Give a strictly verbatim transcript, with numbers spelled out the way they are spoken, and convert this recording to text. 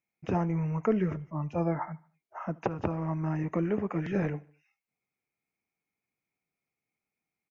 تعني مكلف فانتظر حتى ترى ما يكلفك الجهل